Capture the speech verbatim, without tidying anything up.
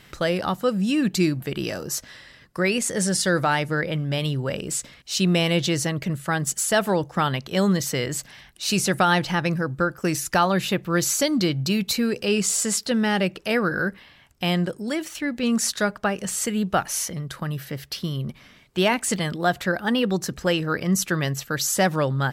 play off of YouTube videos. Grace is a survivor in many ways. She manages and confronts several chronic illnesses. She survived having her Berkeley scholarship rescinded due to a systematic error and lived through being struck by a city bus in twenty fifteen. The accident left her unable to play her instruments for several months.